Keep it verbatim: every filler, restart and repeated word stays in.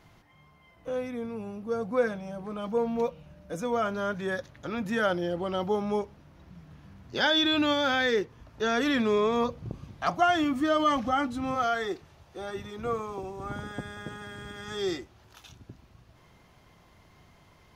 iri nu ngwa gwa ni ebona bommo ese wa nya de anu dia ni ebona bommo ya iri nu ai ya iri nu akwa infie wa nkwa ntumo ai ya iri nu ai